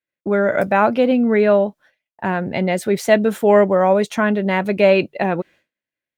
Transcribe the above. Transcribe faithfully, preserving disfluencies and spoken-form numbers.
We're about getting real, um, and as we've said before, we're always trying to navigate, uh, w